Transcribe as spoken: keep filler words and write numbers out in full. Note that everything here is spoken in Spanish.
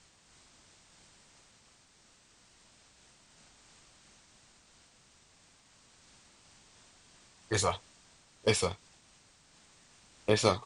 Esa, esa, esa.